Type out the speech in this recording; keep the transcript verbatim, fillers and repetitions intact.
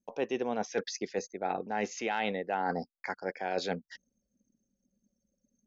opet idemo na srpski festival, najsjajne dane, kako da kažem.